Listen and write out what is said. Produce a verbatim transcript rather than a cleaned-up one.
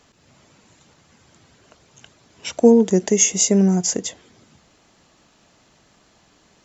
школа две тысячи семнадцать